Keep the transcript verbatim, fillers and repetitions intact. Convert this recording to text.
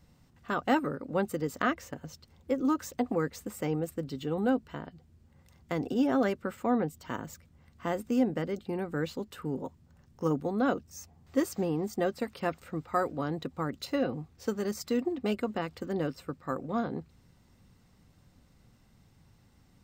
However, once it is accessed, it looks and works the same as the digital notepad. An E L A performance task has the embedded universal tool, Global Notes. This means notes are kept from Part one to Part two, so that a student may go back to the notes for Part one